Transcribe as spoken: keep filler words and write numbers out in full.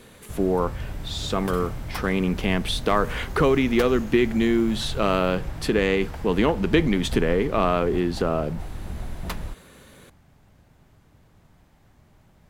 for summer training camp start. Cody, the other big news uh, today, well, the the big news today uh, is uh,